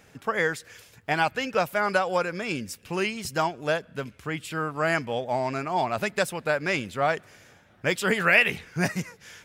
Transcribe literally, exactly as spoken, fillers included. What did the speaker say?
prayers, and I think I found out what it means. Please don't let the preacher ramble on and on. I think that's what that means, right? Make sure he's ready.